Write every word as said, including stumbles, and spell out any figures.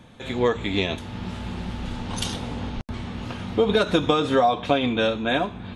Make it work again. We've got the buzzer all cleaned up now.